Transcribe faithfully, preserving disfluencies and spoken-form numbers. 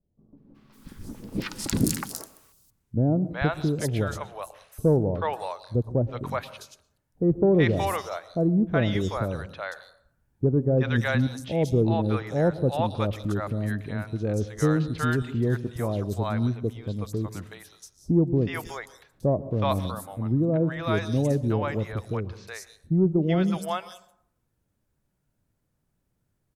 Man's, Man's Picture, picture of, wealth. of Wealth. Prologue. Prologue. The question. The question. Hey, photo, hey, guy. photo guy. How do you plan, How do you to, plan retire? to retire? The other guys, the other guys in the Jeep, all billionaires, all, all clutching craft beer cans and cigars, turned to hear Theo supply with amused looks on their faces. Theo blinked, Theo blinked thought for thought a moment, for a moment and realized, and realized he had no idea, no idea what, to what to say. He was the he one, was the one